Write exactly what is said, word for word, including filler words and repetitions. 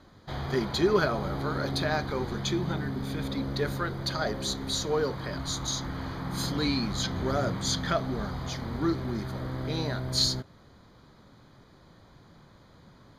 They do, however, attack over two hundred fifty different types of soil pests: fleas, grubs, cutworms, root weevil, ants.